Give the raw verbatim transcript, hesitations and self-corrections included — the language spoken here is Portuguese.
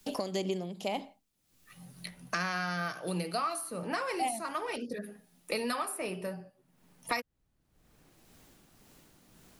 quando ele não quer? Ah, o negócio? Não, ele é. só não entra. Ele não aceita. Faz...